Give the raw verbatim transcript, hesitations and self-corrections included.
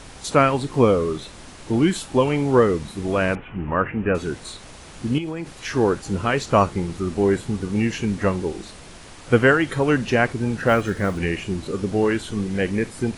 Styles of clothes. The loose flowing robes of the lads from the Martian deserts. The knee-length shorts and high stockings of the boys from the Venusian jungles. The vari-colored jacket and trouser combinations of the boys from the magnificent